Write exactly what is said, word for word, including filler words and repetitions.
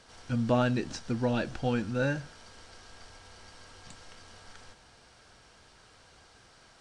and bind it to the right point there.